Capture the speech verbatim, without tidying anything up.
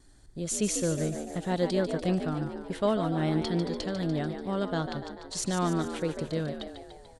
You see, Sylvie, I've had a deal to think on. Before long I intended telling you all about it. Just now I'm not free to do it.